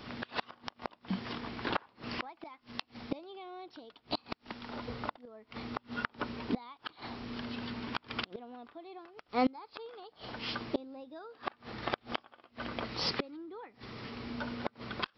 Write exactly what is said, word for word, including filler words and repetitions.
like that. Then you're going to want to take your that. You're going to want to put it on, and that's how you make a Lego spinning door.